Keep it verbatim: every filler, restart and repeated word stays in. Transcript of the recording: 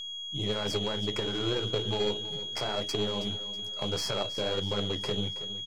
you know, as and when we get a little bit more clarity on on the setup there, and when we can